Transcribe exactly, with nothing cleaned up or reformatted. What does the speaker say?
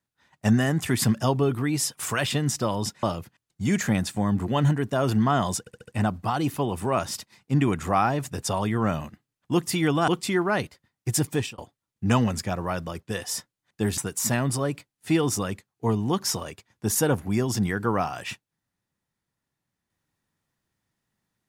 And then through some elbow grease, fresh installs, love, you transformed one hundred thousand miles and a body full of rust into a drive that's all your own. Look to your left, look to your right. It's official. No one's got a ride like this. There's that sounds like, feels like, or looks like the set of wheels in your garage.